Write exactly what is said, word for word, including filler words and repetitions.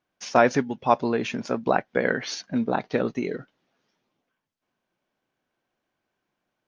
Sizable populations of black bears and black-tailed deer.